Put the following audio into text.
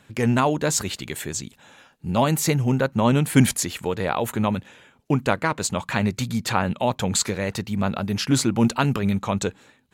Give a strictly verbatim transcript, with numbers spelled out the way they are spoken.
Genau das Richtige für sie. neunzehnhundertneunundfünfzig wurde er aufgenommen und da gab es noch keine digitalen Ortungsgeräte, die man an den Schlüsselbund anbringen konnte.